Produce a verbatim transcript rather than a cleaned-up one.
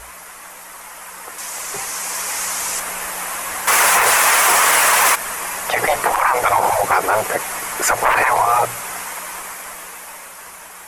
君僕なんだろうがなんてそこら辺は